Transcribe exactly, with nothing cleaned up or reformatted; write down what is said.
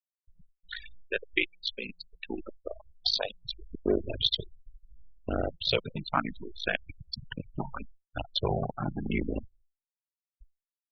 that obedience means the tool of God, the same as with the will those two. Uh, so with these tiny tools set, we can simply apply that tool and the new one